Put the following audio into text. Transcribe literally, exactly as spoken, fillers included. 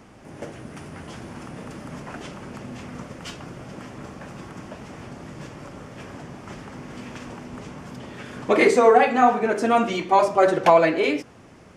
Okay, so right now we're going to turn on the power supply to the power line A.